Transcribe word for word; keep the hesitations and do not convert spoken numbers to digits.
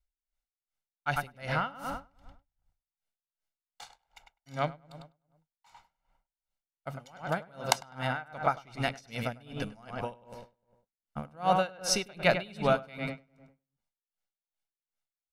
I think they have. No. I've not right well the time. I've got batteries next to me if I need them, like, but I would rather see if I can get these working.